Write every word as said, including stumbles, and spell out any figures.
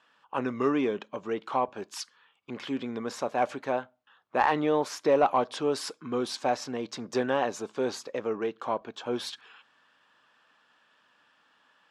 on a myriad of red carpets, including the Miss South Africa, the annual Stella Artois Most Fascinating Dinner as the first ever red carpet host,